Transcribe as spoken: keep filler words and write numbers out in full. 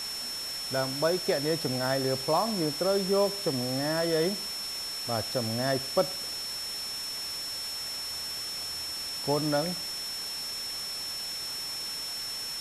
đằng bấy kiện như chùm ngay lừa plong như trôi vô chùm ngay ấy và chùm ngay bứt côn nắng